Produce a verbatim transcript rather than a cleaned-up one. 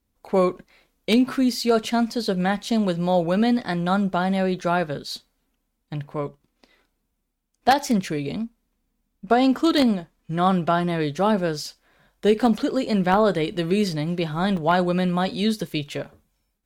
quote, increase your chances of matching with more women and non-binary drivers, end quote. That's intriguing. By including non-binary drivers, they completely invalidate the reasoning behind why women might use the feature.